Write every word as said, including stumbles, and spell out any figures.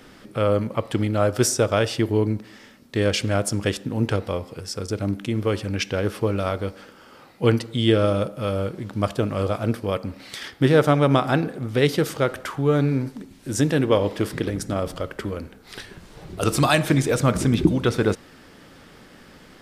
ähm, Abdominal-Viszeralchirurgen der Schmerz im rechten Unterbauch ist. Also damit geben wir euch eine Steilvorlage und ihr äh, macht dann eure Antworten. Michael, fangen wir mal an. Welche Frakturen sind denn überhaupt hüftgelenksnahe Frakturen? Also zum einen finde ich es erstmal ziemlich gut, dass wir das